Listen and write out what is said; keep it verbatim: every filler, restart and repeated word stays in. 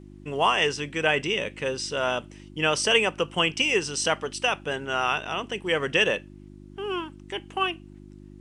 Y is a good idea, because, uh, you know, setting up the pointee is a separate step, and uh, I don't think we ever did it. Hmm, good point.